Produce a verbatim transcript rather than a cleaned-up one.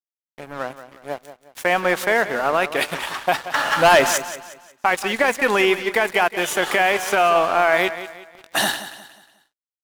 Yeah. Family affair here. I like it. Nice. All right, so you guys can leave. You guys got this, okay? So, all right.